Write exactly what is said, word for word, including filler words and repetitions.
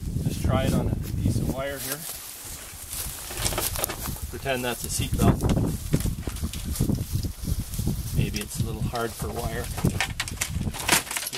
Just try it on a piece of wire here. Pretend that's a seat belt. Maybe it's a little hard for wire.